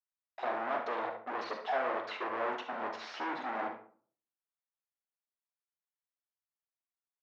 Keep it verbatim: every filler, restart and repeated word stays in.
another was a poet who wrote on the pseudonym